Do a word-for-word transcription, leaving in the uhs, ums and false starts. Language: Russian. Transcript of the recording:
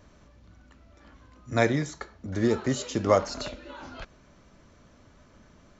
норильск две тысячи двадцать